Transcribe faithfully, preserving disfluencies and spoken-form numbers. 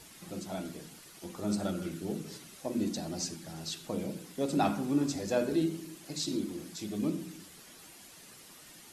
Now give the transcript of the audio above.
어떤 사람들, 뭐 그런 사람들도 포함되어 있지 않았을까 싶어요. 여하튼 앞부분은 제자들이 핵심이고요. 지금은